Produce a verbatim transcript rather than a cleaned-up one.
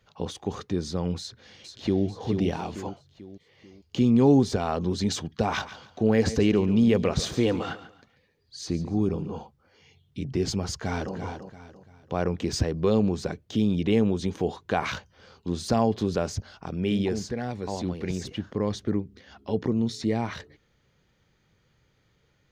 aos cortesãos que o rodeavam. Quem ousa nos insultar com esta ironia blasfema? Seguram-no e desmascaram-no, para que saibamos a quem iremos enforcar. Nos altos das ameias encontrava-se o príncipe Próspero ao pronunciar